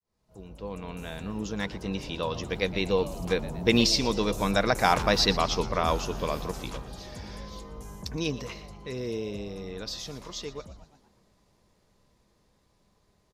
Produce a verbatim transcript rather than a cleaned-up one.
Appunto non, non uso neanche i tennifilo oggi perché vedo benissimo dove può andare la carpa e se va sopra o sotto l'altro filo. Niente, eh, la sessione prosegue.